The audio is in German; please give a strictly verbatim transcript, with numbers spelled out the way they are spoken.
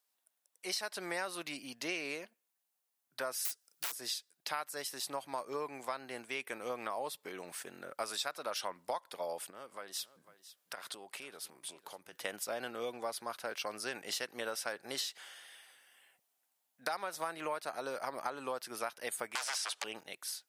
ich hatte mehr so die Idee, dass, dass ich tatsächlich nochmal irgendwann den Weg in irgendeine Ausbildung finde. Also ich hatte da schon Bock drauf, ne, weil ich, weil ich dachte, okay, das so kompetent sein in irgendwas macht halt schon Sinn. Ich hätte mir das halt nicht... Damals waren die Leute alle, haben alle Leute gesagt, ey, vergiss es, das bringt nichts.